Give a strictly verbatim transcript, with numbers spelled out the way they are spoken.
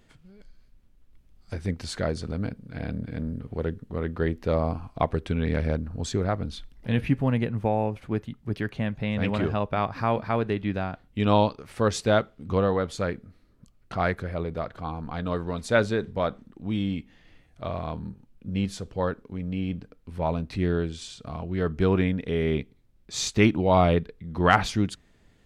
I think the sky's the limit, and, and what a what a great uh, opportunity ahead. We'll see what happens. And if people want to get involved with with your campaign, Thank they want you. to help out, how how would they do that? You know, first step, go to our website, kai kahele dot com. I know everyone says it, but we um, need support. We need volunteers. Uh, we are building a statewide grassroots